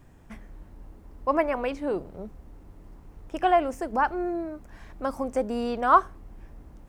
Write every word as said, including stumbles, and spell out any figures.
ว่ามันยังไม่ถึงพี่ก็เลยรู้สึกว่าอืมมันคงจะดีเนาะ